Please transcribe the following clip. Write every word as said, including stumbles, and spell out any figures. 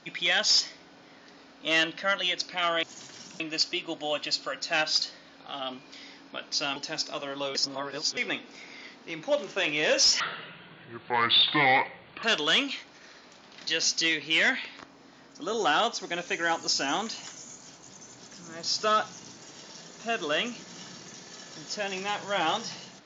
U P S, and currently it's powering this Beagle board just for a test, um, but um, we'll test other loads this evening. The important thing is, if I start pedaling, just do here. It's a little loud, so we're going to figure out the sound. When I start pedaling and turning that round,